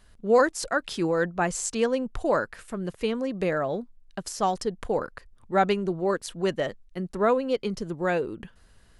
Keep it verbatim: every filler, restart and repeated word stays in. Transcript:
Warts are cured by stealing pork from the family barrel of salted pork, rubbing the warts with it, and throwing it into the road.